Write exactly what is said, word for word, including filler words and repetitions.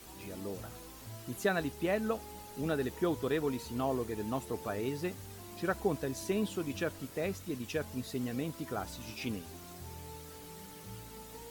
oggi allora. Tiziana Lippiello, una delle più autorevoli sinologhe del nostro paese, ci racconta il senso di certi testi e di certi insegnamenti classici cinesi.